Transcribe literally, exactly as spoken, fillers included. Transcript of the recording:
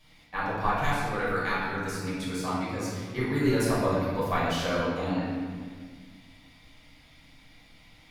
Apple Podcasts or whatever app you're listening to us on, because it really does help other people find the show. And